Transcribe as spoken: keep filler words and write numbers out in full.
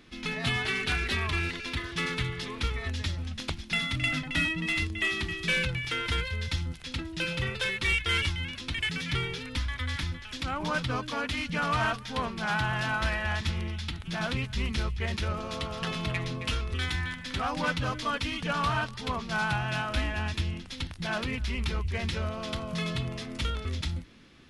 Toko dijo wakuonga werani Dawiti no kendo Kawo toko dijo wakuonga werani Dawiti no kendo